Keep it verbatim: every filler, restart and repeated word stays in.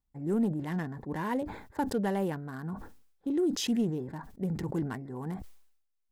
maglione di lana naturale fatto da lei a mano, e lui ci viveva dentro quel maglione.